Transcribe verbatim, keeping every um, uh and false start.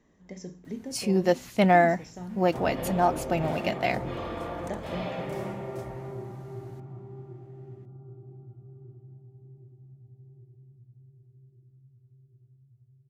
to the thinner liquids, and I'll explain when we get there.